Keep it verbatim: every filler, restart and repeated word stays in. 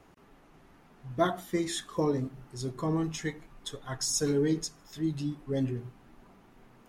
Backface culling is a common trick to accelerate three D rendering.